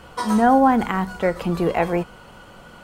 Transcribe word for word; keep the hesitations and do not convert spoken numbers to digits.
No one actor can do everything.